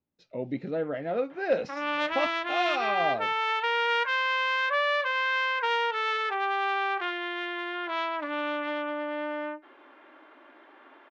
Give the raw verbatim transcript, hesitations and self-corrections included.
Oh, because I ran out of this.